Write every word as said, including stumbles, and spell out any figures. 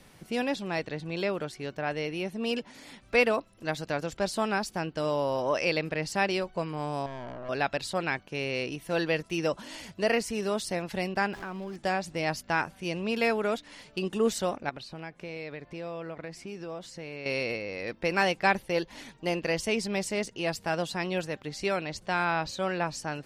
una de tres mil euros y otra de diez mil, pero las otras dos personas, tanto el empresario como la persona que hizo el vertido de residuos, se enfrentan a multas de hasta cien mil euros. Incluso la persona que vertió los residuos, eh, pena de cárcel de entre seis meses y hasta dos años de prisión. Estas son las sanciones